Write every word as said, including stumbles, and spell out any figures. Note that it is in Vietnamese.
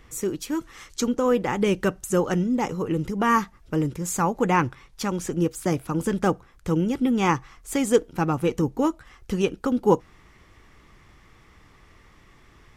sự trước, chúng tôi đã đề cập dấu ấn Đại hội lần thứ ba và lần thứ sáu của Đảng trong sự nghiệp giải phóng dân tộc, thống nhất nước nhà, xây dựng và bảo vệ Tổ quốc, thực hiện công cuộc